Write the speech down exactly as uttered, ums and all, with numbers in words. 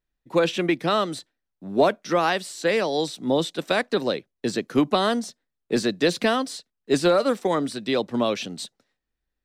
The question becomes, what drives sales most effectively? Is it coupons? Is it discounts? Is it other forms of deal promotions?